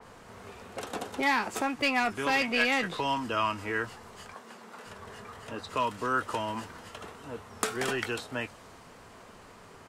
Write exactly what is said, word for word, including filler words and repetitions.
Yeah, something outside the edge. Extra comb down here. It's called burr comb. It really just makes